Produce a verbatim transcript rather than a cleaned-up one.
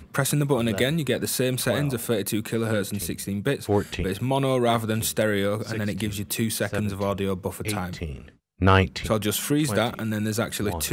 Pressing the button again, you get the same settings of thirty-two kilohertz and sixteen bits, fourteen, but it's mono rather than stereo, sixteen, and then it gives you two seconds seventeen, of audio buffer time. eighteen, nineteen, so I'll just freeze twenty, that, and then there's actually two